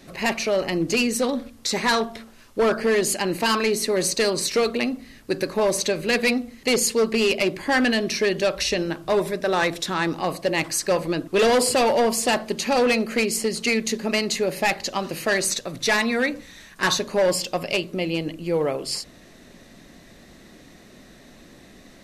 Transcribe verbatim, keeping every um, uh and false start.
petrol and diesel to help workers and families who are still struggling with the cost of living. This will be a permanent reduction over the lifetime of the next government. We'll also offset the toll increases due to come into effect on the first of January at a cost of eight million euros.